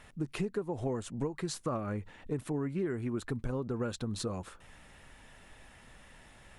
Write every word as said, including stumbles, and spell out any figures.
The kick of a horse broke his thigh, and for a year he was compelled to rest himself.